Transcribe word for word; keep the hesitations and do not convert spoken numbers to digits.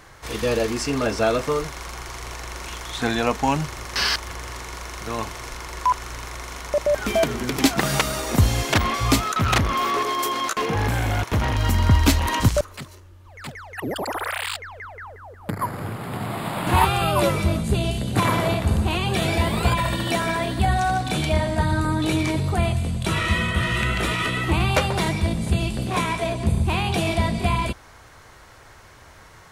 Hey Dad, have you seen my xylophone? Cellular phone? No.